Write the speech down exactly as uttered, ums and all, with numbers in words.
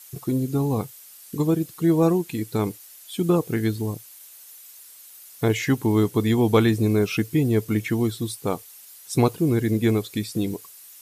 Так и не дала. Говорит, криворукие там, сюда привезла. Ощупываю под его болезненное шипение плечевой сустав. Смотрю на рентгеновский снимок.